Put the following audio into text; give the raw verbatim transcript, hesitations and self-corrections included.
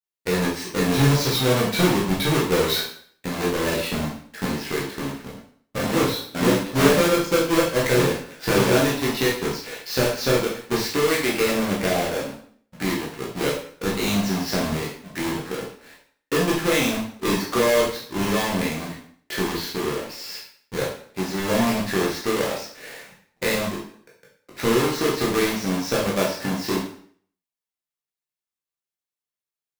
is in Genesis one and two, would be two of those in Revelation twenty-three, twenty-four. Of course. Okay. So I need to check this. So, so the, the story began in the garden, beautiful. Yeah. It ends in somewhere, beautiful. In between is God's longing to restore us. Yeah. He's longing to restore us. And for all sorts of reasons, some of us can see